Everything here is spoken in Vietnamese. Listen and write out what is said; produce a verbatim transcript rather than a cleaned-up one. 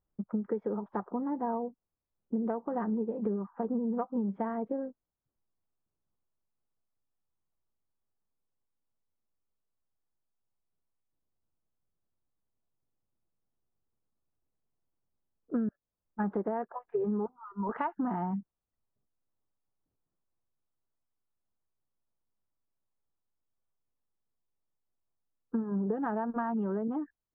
cái sự học tập của nó đâu. Mình đâu có làm như vậy được, phải nhìn góc nhìn xa chứ. Ừ. Mà thực ra câu chuyện mỗi người mỗi khác mà. Ừ, đứa nào drama nhiều lên nhé.